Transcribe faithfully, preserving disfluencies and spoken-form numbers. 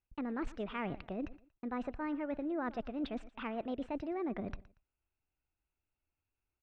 Emma must do Harriet good, and by supplying her with a new object of interest, Harriet may be said to do Emma good.